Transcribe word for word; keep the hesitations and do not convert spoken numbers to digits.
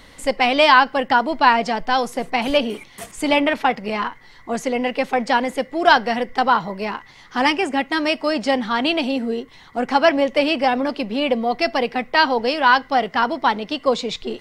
से पहले आग पर काबू पाया जाता उससे पहले ही सिलेंडर फट गया और सिलेंडर के फट जाने से पूरा घर तबाह हो गया। हालांकि इस घटना में कोई जनहानि नहीं हुई और खबर मिलते ही ग्रामीणों की भीड़ मौके पर इकट्ठा हो गई और आग पर काबू पाने की कोशिश की।